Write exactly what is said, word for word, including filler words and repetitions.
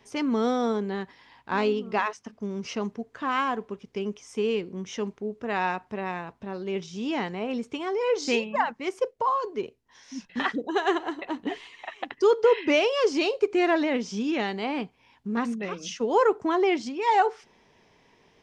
semana, aí Uhum. gasta com um shampoo caro, porque tem que ser um shampoo para para para alergia, né? Eles têm Sim. alergia, vê se pode. Tudo bem a gente ter alergia, né? Mas Bem. cachorro com alergia é o